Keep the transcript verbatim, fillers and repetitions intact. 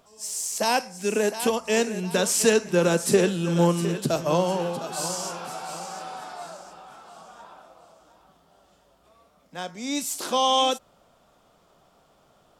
صدر تو عند سدرة المنتهی. نبیست خواد